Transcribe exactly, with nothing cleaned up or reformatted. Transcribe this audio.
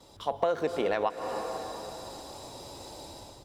คอปเปอร์คือสีอะไรวะ